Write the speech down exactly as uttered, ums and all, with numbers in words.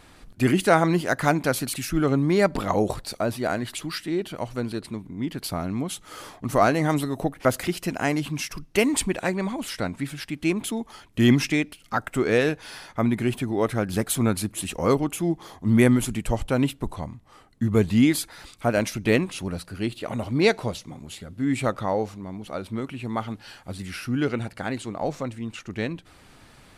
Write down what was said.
Die Richter haben nicht erkannt, dass jetzt die Schülerin mehr braucht, als ihr eigentlich zusteht, auch wenn sie jetzt eine Miete zahlen muss. Und vor allen Dingen haben sie geguckt, was kriegt denn eigentlich ein Student mit eigenem Hausstand? Wie viel steht dem zu? Dem steht aktuell, haben die Gerichte geurteilt, sechshundertsiebzig Euro zu und mehr müsse die Tochter nicht bekommen. Überdies hat ein Student, so das Gericht, ja auch noch mehr Kosten. Man muss ja Bücher kaufen, man muss alles Mögliche machen. Also die Schülerin hat gar nicht so einen Aufwand wie ein Student.